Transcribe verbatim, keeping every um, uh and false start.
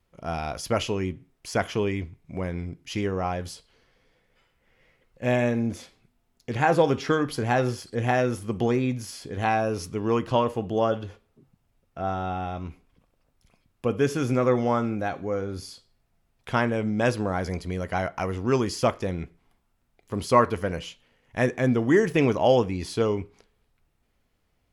uh, especially sexually when she arrives. And it has all the tropes. It has it has the blades. It has the really colorful blood. Um, but this is another one that was kind of mesmerizing to me. Like I, I was really sucked in from start to finish. And and the weird thing with all of these, so